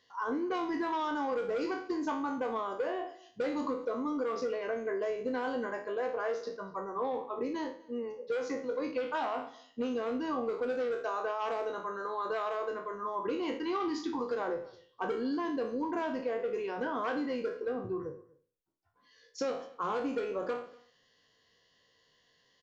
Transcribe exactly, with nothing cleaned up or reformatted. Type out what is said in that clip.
அந்த விதமான ஒரு தெய்வத்தின் சம்பந்தமாக தெய்வகுத்தம்ங்கிற சில இடங்கள்ல இதனால நடக்கல பிராயஷ்சித்தம் பண்ணணும் அப்படின்னு ஜோசியத்துல போய் கேட்டா நீங்க வந்து உங்க குலதெய்வத்தை அதை ஆராதனை பண்ணணும் அதை ஆராதனை பண்ணணும் அப்படின்னு எத்தனையோ லிஸ்ட் கொடுக்குறாரு. அதெல்லாம் இந்த மூன்றாவது கேட்டகரியான ஆதி தெய்வத்துல வந்துள்ளது. சோ ஆதி தெய்வகம்